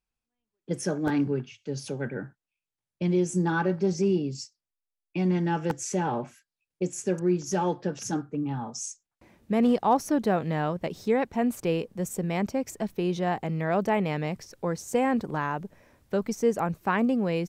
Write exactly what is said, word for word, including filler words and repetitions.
It's a language disorder. It is not a disease in and of itself. It's the result of something else. Many also don't know that here at Penn State, the Semantics, Aphasia, and Neurodynamics, or SAND lab, focuses on finding ways